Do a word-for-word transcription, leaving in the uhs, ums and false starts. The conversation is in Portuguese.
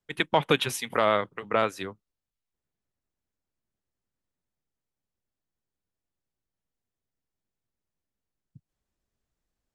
muito importante assim para o Brasil.